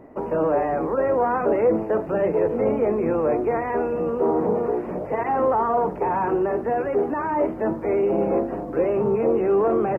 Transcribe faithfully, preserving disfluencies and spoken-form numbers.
To everyone, it's a pleasure seeing you again. Hello, Canada, it's nice to be bringing you a message.